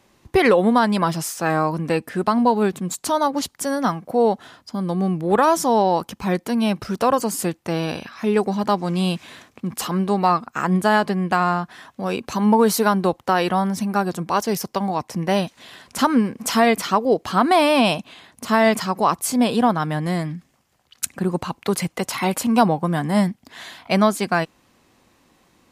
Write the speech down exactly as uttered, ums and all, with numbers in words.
커피를 너무 많이 마셨어요. 근데 그 방법을 좀 추천하고 싶지는 않고 저는 너무 몰아서 이렇게 발등에 불 떨어졌을 때 하려고 하다 보니 좀 잠도 막 안 자야 된다, 뭐 밥 먹을 시간도 없다 이런 생각에 좀 빠져 있었던 것 같은데 잠 잘 자고 밤에 잘 자고 아침에 일어나면은 그리고 밥도 제때 잘 챙겨 먹으면은 에너지가